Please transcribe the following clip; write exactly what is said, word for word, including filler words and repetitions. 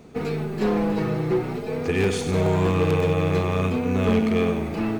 Треснула, однако,